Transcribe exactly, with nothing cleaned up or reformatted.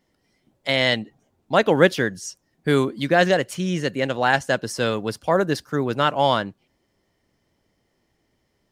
And Michael Richards, who you guys got a tease at the end of last episode, was part of this crew, was not on.